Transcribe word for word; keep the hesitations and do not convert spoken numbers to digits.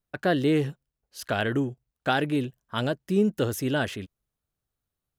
ताका लेह, स्कार्दू, कारगिल हांगा तीन तहसिलां आशिल्लीं.